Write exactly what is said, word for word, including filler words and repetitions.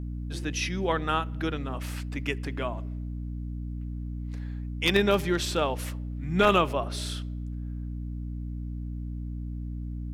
is that you are not good enough to get to God. In and of yourself, none of us